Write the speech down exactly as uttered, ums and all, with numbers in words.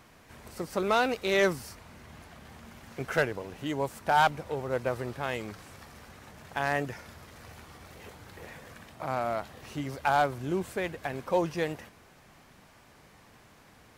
So Salman is incredible. He was stabbed over a dozen times, and uh, he's as lucid and cogent